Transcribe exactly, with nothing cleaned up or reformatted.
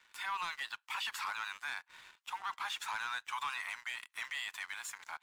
태어난 게 이제 팔십사 년인데 천구백팔십사 년에 조던이 엔비에이, 엔비에이에 데뷔를 했습니다.